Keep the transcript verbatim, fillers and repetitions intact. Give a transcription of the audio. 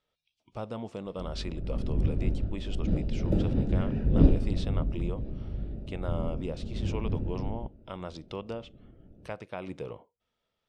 Πάντα μου φαίνονταν ασύλληπτο αυτό, δηλαδή εκεί που είσαι στο σπίτι σου, ξαφνικά να βρεθείς σε ένα πλοίο και να διασχίσεις όλο τον κόσμο αναζητώντας κάτι καλύτερο.